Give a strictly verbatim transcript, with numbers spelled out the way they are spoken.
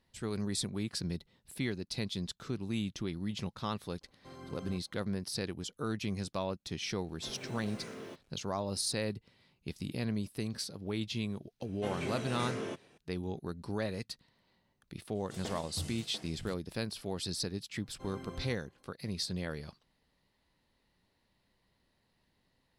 True, in recent weeks, amid fear that tensions could lead to a regional conflict, the Lebanese government said it was urging Hezbollah to show restraint. Nasrallah said if the enemy thinks of waging a war on Lebanon, they will regret it. Before Nasrallah's speech, the Israeli Defense Forces said its troops were prepared for any scenario.